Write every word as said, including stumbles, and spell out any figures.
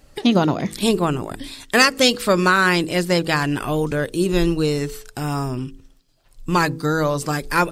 He ain't going nowhere. He ain't going nowhere. And I think for mine, as they've gotten older, even with um, my girls, like I,